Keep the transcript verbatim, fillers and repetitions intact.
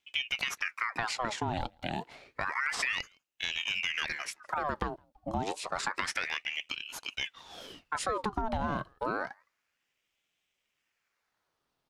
そうそうやって。わかります。えー、問題になります。これはと、後日ご紹介したいなと思ってるんですけどね。そういうところでは、